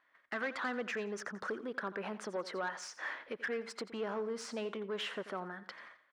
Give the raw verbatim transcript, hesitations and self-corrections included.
Every time a dream is completely comprehensible to us, it proves to be a hallucinated wish fulfillment.